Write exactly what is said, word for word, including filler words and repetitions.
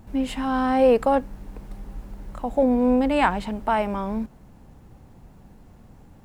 ไม่ใช่ก็เขาคงไม่ได้อยากให้ฉันไปมั้ง